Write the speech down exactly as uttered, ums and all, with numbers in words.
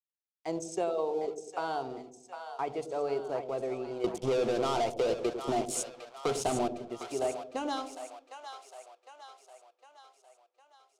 And so um, I just always, like, whether you needed to hear it or not, I feel like it's nice for someone to just be like, no, no,